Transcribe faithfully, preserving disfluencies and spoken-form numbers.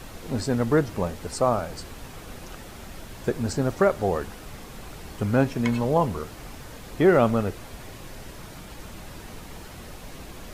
thickness in a bridge blank, the size, thickness in a fretboard, dimensioning the lumber. Here I'm going to